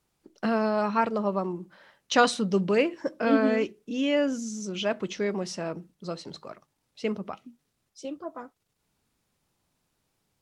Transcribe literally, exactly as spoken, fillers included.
Гарного вам часу доби. Угу. І вже почуємося зовсім скоро. Всім па-па. Всім па-па.